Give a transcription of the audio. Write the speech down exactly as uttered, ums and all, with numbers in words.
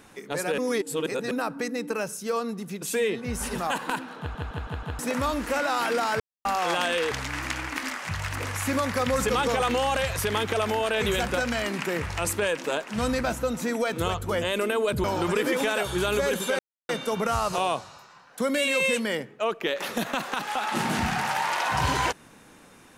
Per lui è una penetrazione difficilissima. Sì. Se manca la... la, la... la eh... Se manca molto... Se manca l'amore, se manca l'amore diventa... Esattamente. Aspetta, eh. Non è abbastanza wet, no. wet, wet. Eh, non è wet, wet. No, lubrificare, bisogna lubrificare. Perfetto, bravo. Oh. Tu è meglio che me. Ok.